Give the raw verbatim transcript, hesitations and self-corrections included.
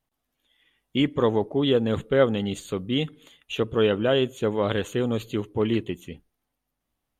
І провокує невпевненість собі, що проявляється в агресивності в політиці.